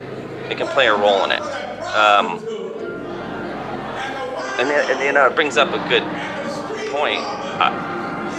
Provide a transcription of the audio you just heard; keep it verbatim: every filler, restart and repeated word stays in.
it can play a role in it. Um, and, and you know, it brings up a good point. I,